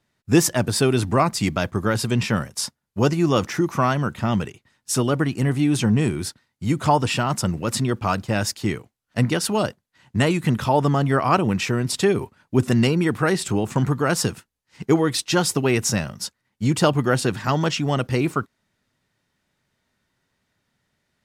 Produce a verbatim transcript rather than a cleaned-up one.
This episode is brought to you by Progressive Insurance. Whether you love true crime or comedy, celebrity interviews or news, you call the shots on what's in your podcast queue. And guess what? Now you can call them on your auto insurance too with the Name Your Price tool from Progressive. It works just the way it sounds. You tell Progressive how much you want to pay for